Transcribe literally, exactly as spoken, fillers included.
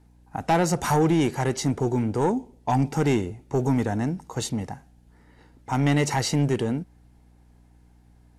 따라서 바울이 가르친 복음도 엉터리 복음이라는 것입니다. 반면에 자신들은